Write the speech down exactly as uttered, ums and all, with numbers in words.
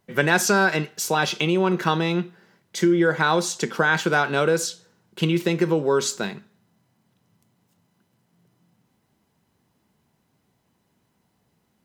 Vanessa and slash anyone coming to your house to crash without notice, can you think of a worse thing?